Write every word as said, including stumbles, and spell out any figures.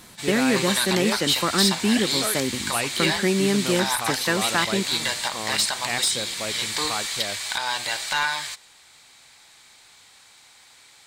They're your destination for unbeatable savings, from premium gifts to show stopping. Access Vikings podcast. Data